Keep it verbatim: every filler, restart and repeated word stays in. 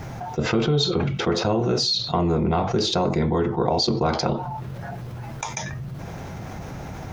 The photos of Tortelvis on the Monopoly-style game board were also blacked out.